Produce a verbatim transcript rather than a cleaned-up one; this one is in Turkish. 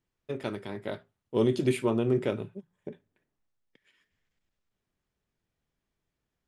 kanı kanka. on iki düşmanlarının kanı.